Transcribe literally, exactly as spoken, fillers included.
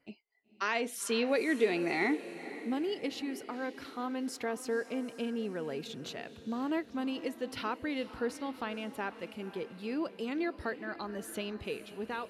I see what you're doing there. Money issues are a common stressor in any relationship. Monarch Money is the top-rated personal finance app that can get you and your partner on the same page without